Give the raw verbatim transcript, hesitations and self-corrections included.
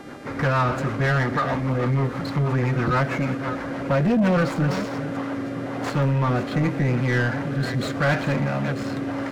Uh, it's a bearing probably move smoothly in either direction. But I did notice this some uh, chafing here, just some scratching on this